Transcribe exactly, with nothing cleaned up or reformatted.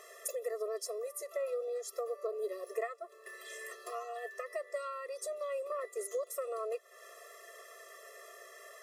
Градоначалниците и оние што го планираат града. А, така да речено имаат изготвено